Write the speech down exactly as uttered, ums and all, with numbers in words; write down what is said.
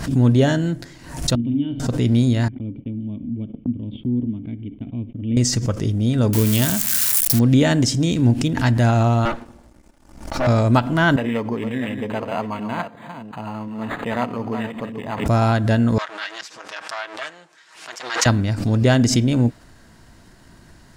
Kemudian contohnya seperti ini ya, kalau kita mau buat brosur maka kita overlay seperti ini logonya. Kemudian di sini mungkin ada uh, makna dari logo ini, Jakarta Amanat, uh, mensterat logonya seperti apa dan warnanya seperti apa dan macam-macam ya. Kemudian di sini